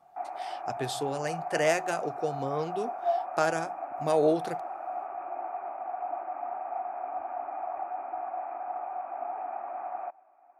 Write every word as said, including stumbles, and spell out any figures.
A pessoa ela entrega o comando para uma outra